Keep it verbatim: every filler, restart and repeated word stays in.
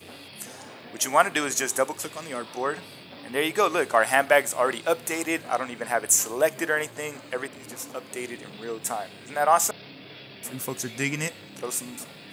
What you want to do is just double click on the artboard, and there you go. Look, our handbag's already updated. I don't even have it selected or anything. Everything's just updated in real time. Isn't that awesome? Some folks are digging it. Throw some